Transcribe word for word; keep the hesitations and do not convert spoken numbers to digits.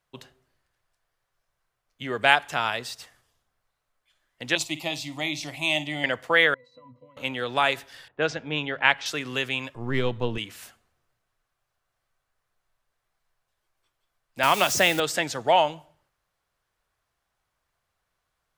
you were baptized. And just because you raise your hand during a prayer at some point in your life doesn't mean you're actually living real belief. Now, I'm not saying those things are wrong.